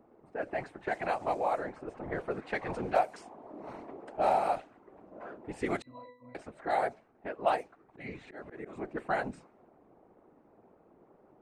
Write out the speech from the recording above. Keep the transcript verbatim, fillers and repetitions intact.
Thanks for checking out my watering system here for the chickens and ducks. Uh, if you see what you like, subscribe, hit like, please share videos with your friends.